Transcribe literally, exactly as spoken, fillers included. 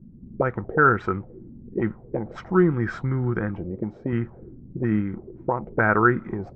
by comparison, a, an extremely smooth engine. You can see the front battery is